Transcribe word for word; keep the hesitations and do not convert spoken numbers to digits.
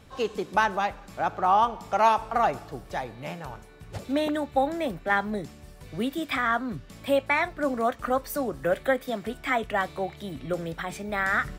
กินติดบ้านไว้รับรองกรอบอร่อยถูกใจแน่นอนเมนูโป๊งเหน่งปลาหมึกวิธีทำเทแป้งปรุงรสครบสูตรรสกระเทียมพริกไทยตราโกกิลงในภาชนะ